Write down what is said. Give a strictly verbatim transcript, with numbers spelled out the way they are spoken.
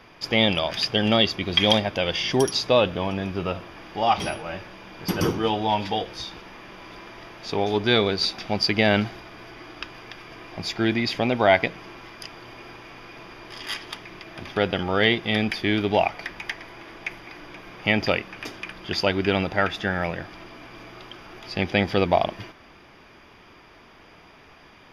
standoffs. They're nice because you only have to have a short stud going into the block that way instead of real long bolts. So what we'll do is, once again, unscrew these from the bracket and thread them right into the block. Hand tight, just like we did on the power steering earlier. Same thing for the bottom.